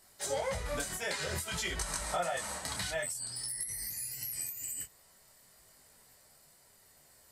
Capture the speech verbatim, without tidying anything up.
That's it? That's it. That's too cheap. Alright, next.